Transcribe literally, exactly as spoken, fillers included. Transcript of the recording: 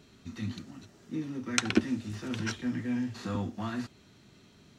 You think he won? You look like a tinky, selfish kind of guy. So why?